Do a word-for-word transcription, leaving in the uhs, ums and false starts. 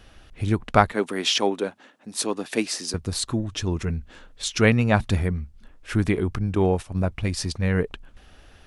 He looked back over his shoulder and saw the faces of the school children straining after him through the open door from their places near it.